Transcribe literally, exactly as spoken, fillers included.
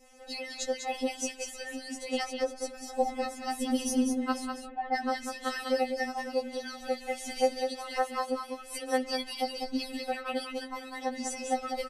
Se mantiene el tiempo permanente con una visa de